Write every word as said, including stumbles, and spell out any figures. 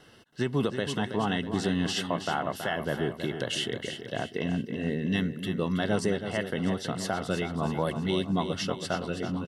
Azért Budapestnek van egy bizonyos határa, felvevő képessége. Tehát én nem tudom, mert azért hetven-nyolcvan százalékban vagy még magasabb százalékban